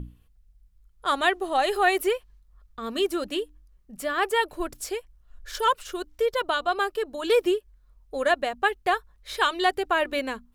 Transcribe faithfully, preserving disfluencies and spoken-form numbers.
আমার ভয় হয় যে আমি যদি যা যা ঘটছে সব সত্যিটা বাবা মাকে বলে দিই, ওরা ব্যাপারটা সামলাতে পারবে না।